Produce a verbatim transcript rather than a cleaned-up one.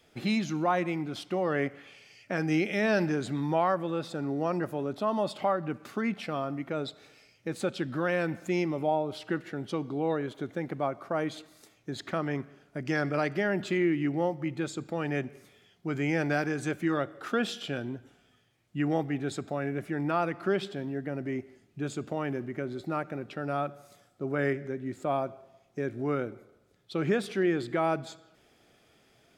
He's writing the story, and the end is marvelous and wonderful. It's almost hard to preach on because it's such a grand theme of all of Scripture and so glorious to think about Christ is coming again. But I guarantee you, you won't be disappointed with the end. That is, if you're a Christian, you won't be disappointed. If you're not a Christian, you're going to be disappointed because it's not going to turn out the way that you thought it would. So history is God's